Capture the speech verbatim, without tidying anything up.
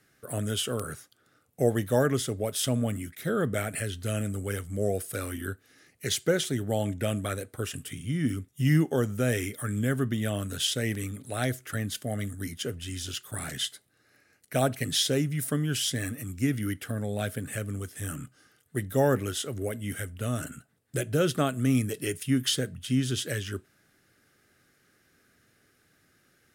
on this earth, or regardless of what someone you care about has done in the way of moral failure, especially wrong done by that person to you, you or they are never beyond the saving, life-transforming reach of Jesus Christ. God can save you from your sin and give you eternal life in heaven with Him, regardless of what you have done. That does not mean that if you accept Jesus as your